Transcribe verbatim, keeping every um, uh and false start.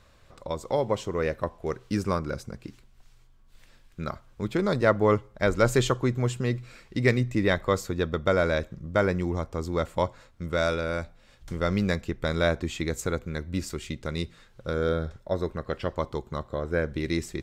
az A-ba sorolják, akkor Izland lesz nekik. Na, úgyhogy nagyjából ez lesz, és akkor itt most még, igen, itt írják azt, hogy ebbe bele lehet, belenyúlhat az UEFA, mivel, mivel mindenképpen lehetőséget szeretnének biztosítani azoknak a csapatoknak az é bé részvételére,